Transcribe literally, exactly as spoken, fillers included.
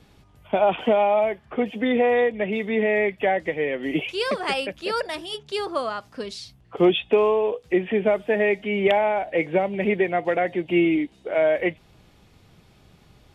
खुश भी है नहीं भी है, क्या कहे अभी। क्यों भाई, क्यों नहीं, क्यों हो आप खुश? खुश तो इस हिसाब से है कि या एग्जाम नहीं देना पड़ा, क्योंकि इट